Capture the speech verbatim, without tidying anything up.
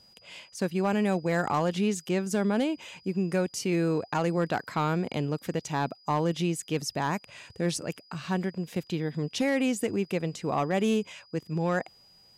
So if you want to know where Ologies gives our money, you can go to ali ward dot com and look for the tab Ologies Gives Back. There's like one hundred fifty different charities that we've given to already, with more